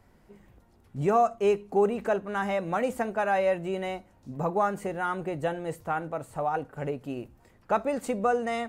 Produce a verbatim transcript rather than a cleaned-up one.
यह एक कोरी कल्पना है। मणिशंकर अय्यर जी ने भगवान श्री राम के जन्म स्थान पर सवाल खड़े किए। कपिल सिब्बल ने